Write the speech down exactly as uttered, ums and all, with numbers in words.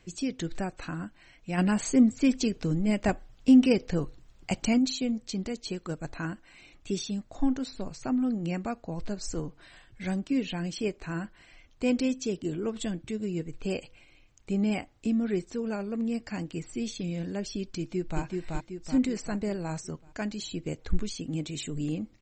이치 줍다타 야나 심지직도 내답 인게토 attention 진짜 제거바타 대신 콘도소 삼롱 녜바 고답소 랑규 랑시타 덴데제기 롭정 두고 요베테 디네 이모리 쪼라 롬녜 칸기 시신여 랍시 디두바 순두 삼베라소 간디시베 tum부시 녜지슈인